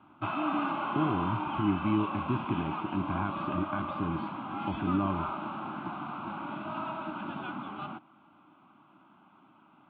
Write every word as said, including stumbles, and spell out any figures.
or to reveal a disconnect and perhaps an absence of a love.